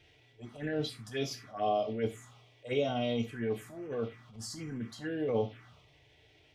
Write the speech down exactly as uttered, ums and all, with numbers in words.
and enters the disk uh, with A I A three oh four, you see the material